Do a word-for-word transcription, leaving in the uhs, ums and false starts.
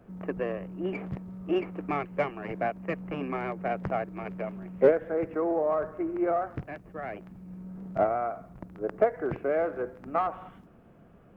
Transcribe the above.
To the east east of Montgomery, about fifteen miles outside of Montgomery. S H O R T E R? That's right. Uh, the ticker says it's Nos